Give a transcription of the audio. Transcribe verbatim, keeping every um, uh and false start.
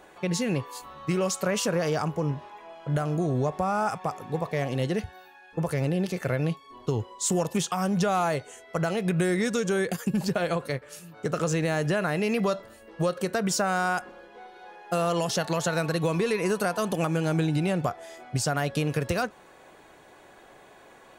Oke, di sini nih. Di Lost Treasure ya, ya ampun. Pedang gua apa? Apa? Gua pakai yang ini aja deh. Gua pakai yang ini, ini kayak keren nih. Tuh, Swordfish anjay. Pedangnya gede gitu, coy. Anjay. Oke. Kita ke sini aja. Nah, ini ini buat buat kita bisa uh, lost shot lost shot yang tadi gua ambilin itu ternyata untuk ngambil-ngambilin ginian, Pak. Bisa naikin critical